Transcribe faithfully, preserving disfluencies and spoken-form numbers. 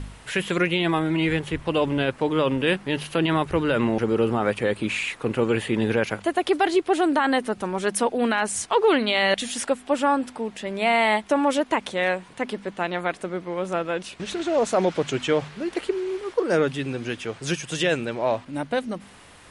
Wszyscy w rodzinie mamy mniej więcej podobne poglądy, więc to nie ma problemu, żeby rozmawiać o jakichś kontrowersyjnych rzeczach. Te takie bardziej pożądane to to może co u nas ogólnie, czy wszystko w porządku, czy nie. To może takie, takie pytania warto by było zadać. Myślę, że o samopoczuciu, no i takim ogólnie rodzinnym życiu, z życiu codziennym, o. Na pewno